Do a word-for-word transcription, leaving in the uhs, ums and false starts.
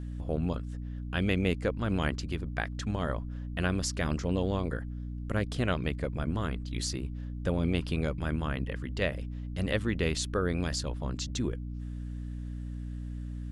a whole month. I may make up my mind to give it back tomorrow, and I'm a scoundrel no longer. But I cannot make up my mind, you see, though I'm making up my mind every day, and every day spurring myself on to do it.